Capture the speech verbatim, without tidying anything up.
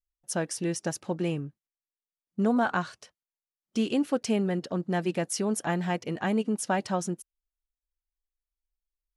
Fahrzeugs löst das Problem. Nummer acht. Die Infotainment- und Navigationseinheit in einigen zweitausend